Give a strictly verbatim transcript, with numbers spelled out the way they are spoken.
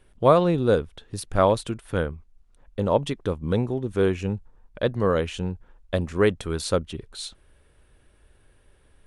While he lived, his power stood firm, an object of mingled aversion, admiration, and dread to his subjects.